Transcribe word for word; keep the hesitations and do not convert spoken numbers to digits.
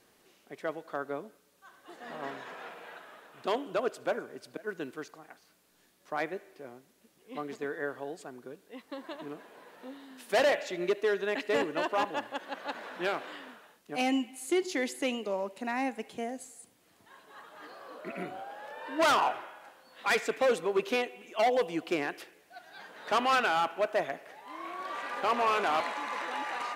I travel cargo. Um, don't, no, it's better. It's better than first class. Private, uh, as long as there are air holes, I'm good. You know? FedEx, you can get there the next day with no problem. Yeah. Yep. And since you're single, can I have a kiss? Well, I suppose, but we can't, all of you can't. Come on up, what the heck? Come on up.